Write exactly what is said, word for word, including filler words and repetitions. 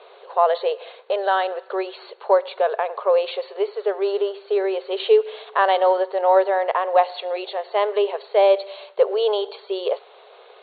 equality in line with Greece, Portugal and Croatia. So this is a really serious issue, and I know that the Northern and Western Regional Assembly have said that we need to see a